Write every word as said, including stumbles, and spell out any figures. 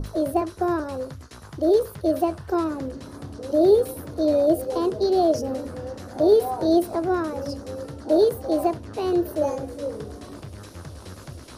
is a ball. This is a comb. This is an eraser. This is a watch. This is a pencil.